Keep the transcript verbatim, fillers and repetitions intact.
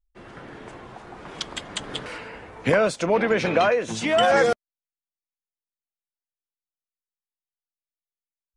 Here's to motivation, guys. Cheers!